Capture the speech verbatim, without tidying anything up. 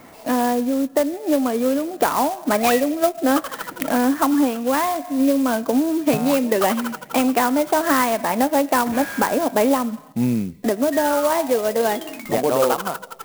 À, vui tính nhưng mà vui đúng chỗ, mà nhây đúng lúc nữa. À, không hiền quá nhưng mà cũng hiền với em được rồi. Em cao mét sáu hai, bạn nó phải cao mét bảy hoặc bảy lăm. Ừ. Đừng có đơ quá vừa được rồi. Không dạ, có đơ lắm à.